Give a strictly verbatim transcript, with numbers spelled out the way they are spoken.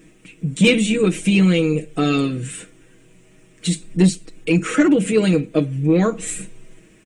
gives you a feeling of just this incredible feeling of, of warmth